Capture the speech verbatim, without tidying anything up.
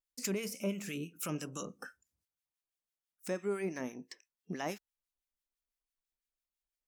Today's entry from the book. February ninth. Life